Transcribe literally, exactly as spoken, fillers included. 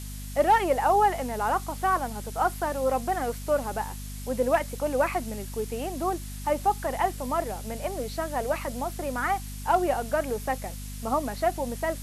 الرأي الأول إن العلاقة فعلا هتتأثر وربنا يسترها بقى، ودلوقتي كل واحد من الكويتيين دول هيفكر ألف مرة من إنه يشغل واحد مصري معاه أو يأجر له سكن، ما هم شافوا مثال